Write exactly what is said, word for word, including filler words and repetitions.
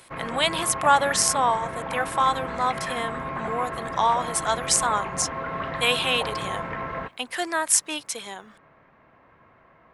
And when his brothers saw that their father loved him more than all his other sons, they hated him and could not speak to him.